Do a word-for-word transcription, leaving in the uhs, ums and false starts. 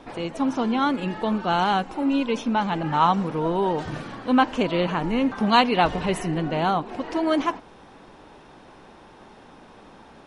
이제 청소년 인권과 통일을 희망하는 마음으로 음악회를 하는 동아리라고 할 수 있는데요. 보통은 학